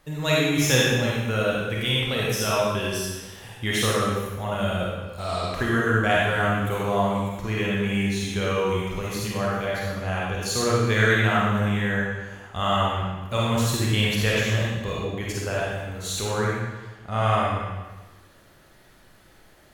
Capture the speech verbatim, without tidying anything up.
And like we said, like the the gameplay itself is you're sort of on a uh, pre-rendered background. You go along, you complete enemies, you go, you place new artifacts on the map. It's sort of very non-linear, um, almost to the game's detriment. But we'll get to that in the story. Um,